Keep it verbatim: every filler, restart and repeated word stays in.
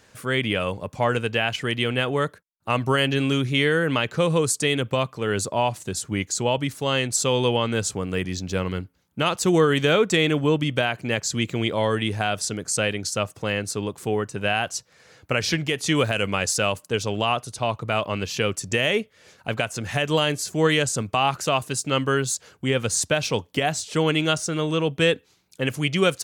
Radio, a part of the Dash Radio Network. I'm Brandon Liu here, and my co-host Dana Buckler is off this week, so I'll be flying solo on this one, ladies and gentlemen. Not to worry, though. Dana will be back next week, and we already have some exciting stuff planned, so look forward to that. But I shouldn't get too ahead of myself. There's a lot to talk about on the show today. I've got some headlines for you, some box office numbers. We have a special guest joining us in a little bit. And if we do have